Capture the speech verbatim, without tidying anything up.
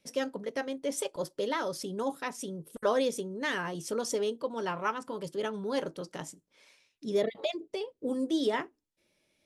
quedan completamente secos, pelados, sin hojas, sin flores, sin nada, y solo se ven como las ramas como que estuvieran muertos casi. Y de repente, un día,